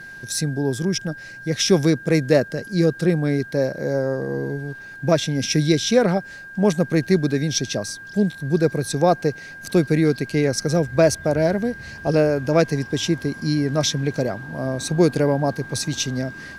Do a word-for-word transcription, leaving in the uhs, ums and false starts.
Всім було зручно. Якщо ви прийдете і отримаєте бачення, що є черга, можна прийти буде в інший час. Пункт буде працювати в той період, який я сказав, без перерви, але давайте відпочити і нашим лікарям. З собою треба мати посвідчення